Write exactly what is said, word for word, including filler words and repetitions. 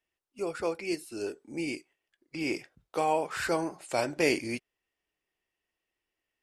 又受弟子密利高升梵呗于